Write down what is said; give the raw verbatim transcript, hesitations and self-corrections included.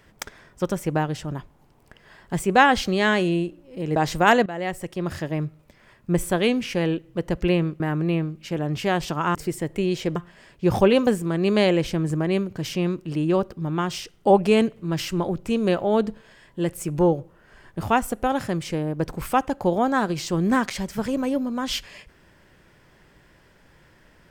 זאת הסיבה הראשונה. הסיבה השנייה היא בהשוואה לבעלי עסקים אחרים. מסרים של מטפלים, מאמנים, של אנשי השראה תפיסתי, שיכולים בזמנים האלה, שהם זמנים קשים, להיות ממש עוגן משמעותי מאוד לציבור. אני יכולה לספר לכם שבתקופת הקורונה הראשונה, כשהדברים היו ממש